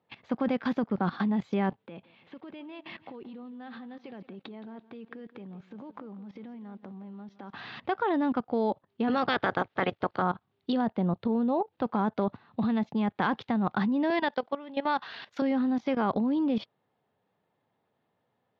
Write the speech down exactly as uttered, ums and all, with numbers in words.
そこで家族が話し合って、そこでねこういろんな話が出来上がっていくっていうのすごく面白いなと思いました。だからなんかこう山形だったりとか岩手の遠野とか、あとお話にあった秋田の兄のようなところにはそういう話が多いんでし